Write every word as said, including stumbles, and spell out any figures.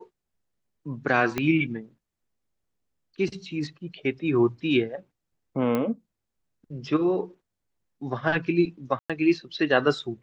Brazil में किस चीज की खेती होती है हम्म जो वहां के लिए वहां के लिए सबसे ज्यादा सूट